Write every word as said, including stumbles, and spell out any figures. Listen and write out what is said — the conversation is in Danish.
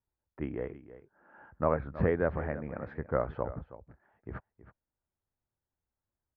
D A, når resultatet af forhandlingerne skal gøres op.